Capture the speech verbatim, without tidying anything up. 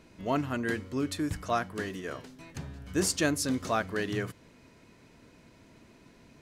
one hundred Bluetooth clock radio. This Jensen clock radio